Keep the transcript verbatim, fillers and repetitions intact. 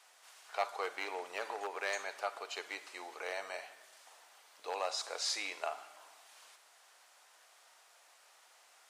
Kako je bilo u njegovo vrijeme, tako će biti u vrijeme dolaska Sina.